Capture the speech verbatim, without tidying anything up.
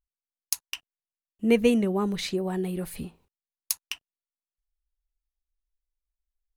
nĩ thĩinĩ wa mũciĩ wa Nairobi.